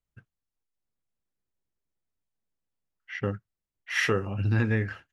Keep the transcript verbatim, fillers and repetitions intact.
是是啊，那那个。